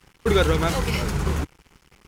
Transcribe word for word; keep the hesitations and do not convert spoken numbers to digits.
कर रहा हूँ मैम।